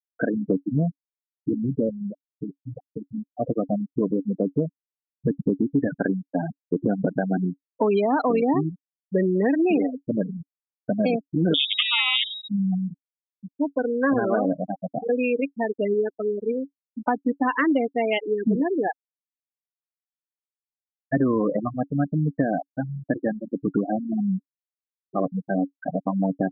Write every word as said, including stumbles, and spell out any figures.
kering bajunya, kemudian atau bahkan dua belas menit aja baju-baju itu sudah kering. Itu yang pertama nih. Oh ya, oh ya, bener nih. Ya, bener. Bener. Eh. bener. Hmm. Aku pernah loh melirik harganya pengering empat jutaan deh kayaknya, benar nggak? Aduh, emang macam-macam bisa kan tergantung kebutuhannya. Kalau misalnya kalau kamu mau cari